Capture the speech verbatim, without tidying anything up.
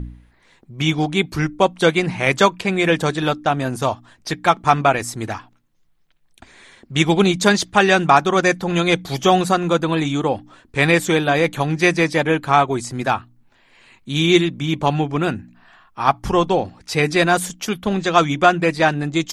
미국이 불법적인 해적 행위를 저질렀다면서 즉각 반발했습니다. 미국은 이천십팔 년 마두로 대통령의 부정선거 등을 이유로 베네수엘라에 경제 제재를 가하고 있습니다. 이 일 미 법무부는 앞으로도 제재나 수출 통제가 위반되지 않는지